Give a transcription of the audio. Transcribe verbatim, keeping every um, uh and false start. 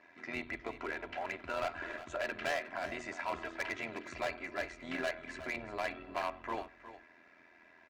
people put at the monitor lah. So at the back, uh, this is how the packaging looks like. It writes E-Light Screen Light Bar Pro.